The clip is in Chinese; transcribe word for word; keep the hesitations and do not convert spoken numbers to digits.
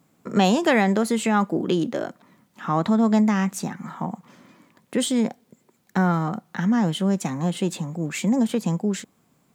每一个人都是需要鼓励的。好，我偷偷跟大家讲哈，就是呃，阿嬷有时候会讲那个睡前故事，那个睡前故事